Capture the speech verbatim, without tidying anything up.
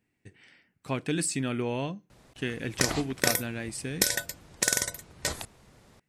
کارتل سینالوآ که الچاپو بود قبلا رئیسش،